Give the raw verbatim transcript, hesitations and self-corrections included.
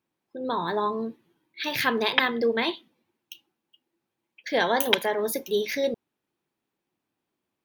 คุณหมอลองให้คำแนะนำดูไหม? เผื่อว่าหนูจะรู้สึกดีขึ้น